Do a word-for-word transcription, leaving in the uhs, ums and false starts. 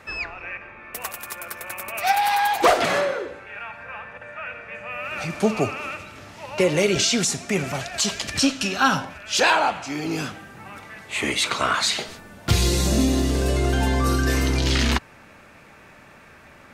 Hey, Poo-Poo, that lady, she was a bit of a chicky, chicky, ah. Shut up, Junior. She's classy.